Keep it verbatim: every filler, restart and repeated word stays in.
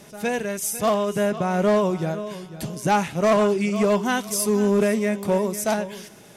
فرستاده برایم تو زهرایی و حق سوره کوثر.